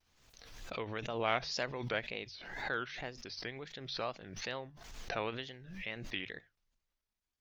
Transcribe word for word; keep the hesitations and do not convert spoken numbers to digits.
Over the last several decades, Hirsch has distinguished himself in film, television, and theatre.